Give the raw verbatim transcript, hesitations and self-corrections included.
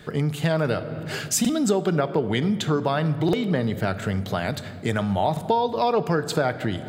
In Canada, Siemens opened up a wind turbine blade manufacturing plant in a mothballed auto parts factory